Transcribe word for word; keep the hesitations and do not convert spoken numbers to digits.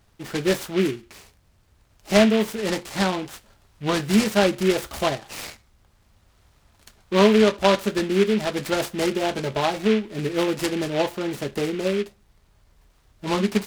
for this week handles and accounts where these ideas clash. Earlier parts of the meeting have addressed Nadab and Abihu and the illegitimate offerings that they made. And when we continue